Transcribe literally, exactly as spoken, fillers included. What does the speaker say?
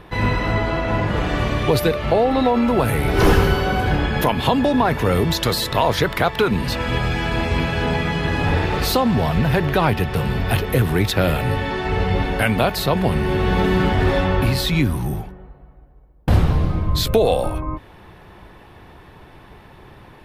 was that all along the way, from humble microbes to starship captains, someone had guided them at every turn. And that someone is you. Spore.